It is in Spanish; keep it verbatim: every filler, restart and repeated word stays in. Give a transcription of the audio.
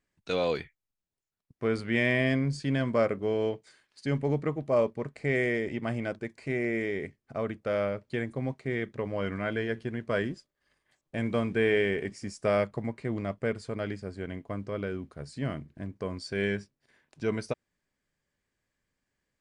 Te va hoy. Pues bien, sin embargo, estoy un poco preocupado porque imagínate que ahorita quieren como que promover una ley aquí en mi país en donde exista como que una personalización en cuanto a la educación. Entonces, yo me estaba